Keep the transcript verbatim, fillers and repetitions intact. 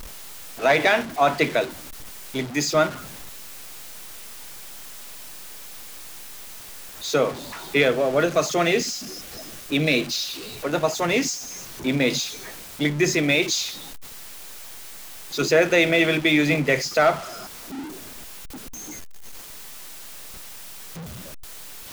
Write an article. Click this one. So here, what is the first one is image. What the first one is image. Click this image. So select the image. Will be using desktop.